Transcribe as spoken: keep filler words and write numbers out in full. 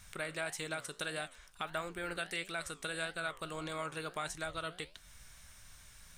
Price लगा छः लाख सत्तर हज़ार। आप डाउन पेमेंट करते हैं एक लाख सत्तर हज़ार का, आपका लोन अमाउंट रहेगा पाँच लाख और आप टेक